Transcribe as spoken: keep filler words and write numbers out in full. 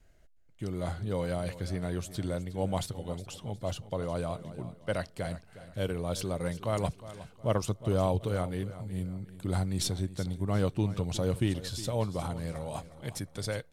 Kyllä, joo, ja ehkä siinä just silleen niin kuin omasta kokemuksesta on päässyt paljon ajaa niin peräkkäin erilaisilla renkailla varustettuja autoja, niin, niin kyllähän niissä sitten niin kuin ajotuntumus, ajofiiliksessä on vähän eroa. Et sitten se